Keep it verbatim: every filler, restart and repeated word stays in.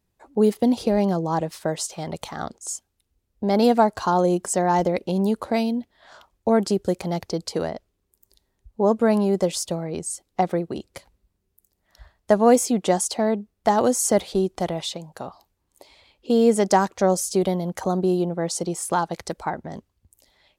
We've been hearing a lot of firsthand accounts. Many of our colleagues are either in Ukraine or deeply connected to it. We'll bring you their stories every week. The voice you just heard, that was Serhiy Tereshchenko. He's a doctoral student in Columbia University's Slavic department.